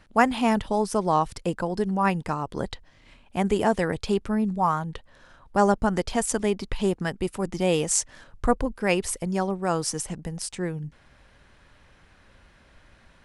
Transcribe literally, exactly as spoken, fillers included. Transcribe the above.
One hand holds aloft a golden wine goblet, and the other a tapering wand, while upon the tessellated pavement before the dais purple grapes and yellow roses have been strewn.